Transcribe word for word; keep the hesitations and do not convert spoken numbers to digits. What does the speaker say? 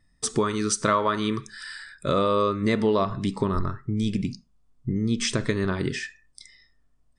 spojení so stravovaním uh, nebola vykonaná. Nikdy. Nič také nenájdeš.